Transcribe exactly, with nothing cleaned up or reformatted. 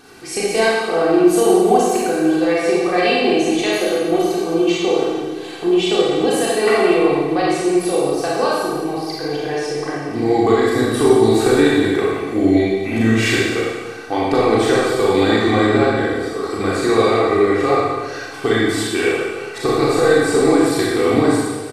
В сетях Немцова мостика между Россией и Украиной, и сейчас этот мостик уничтожен. уничтожен. Вы с этой ролью Бориса Немцова согласны, мостика между Россией и Украиной? Ну, Борис Немцов был советником у Ющенко. Он там участвовал на Евромайдане, носил оранжевый шар, в принципе. Что касается мостика, мост